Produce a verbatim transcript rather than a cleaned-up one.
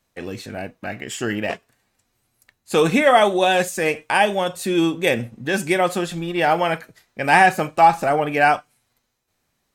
violation. I, I can assure you that. So here I was saying, I want to, again, just get on social media. I want to, and I have some thoughts that I want to get out.